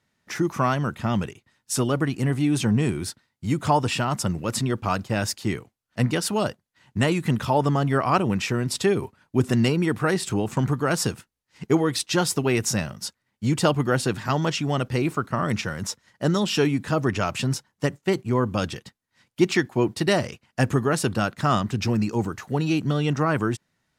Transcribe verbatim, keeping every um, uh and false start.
True crime or comedy, celebrity interviews or news, you call the shots on what's in your podcast queue. And guess what? Now you can call them on your auto insurance too with the Name Your Price tool from Progressive. It works just the way it sounds. You tell Progressive how much you want to pay for car insurance, and they'll show you coverage options that fit your budget. Get your quote today at Progressive dot com to join the over twenty-eight million drivers.